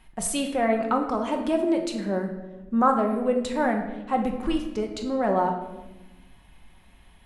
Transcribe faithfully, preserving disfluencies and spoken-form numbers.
A seafaring uncle had given it to her mother, who in turn had bequeathed it to Marilla.